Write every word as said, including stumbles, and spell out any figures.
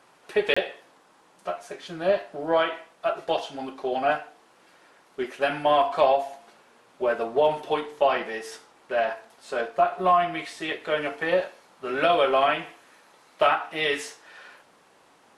pivot, that section there, right at the bottom on the corner, we can then mark off where the one point five is there. So that line we see it going up here, the lower line, that is